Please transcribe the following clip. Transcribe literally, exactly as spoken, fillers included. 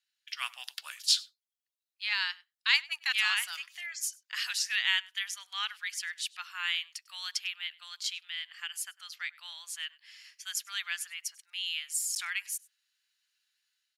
You drop all the plates. Yeah, I think that's yeah, awesome. I think there's, I was just going to add that there's a lot of research behind goal attainment, goal achievement, how to set those right goals. And so this really resonates with me is starting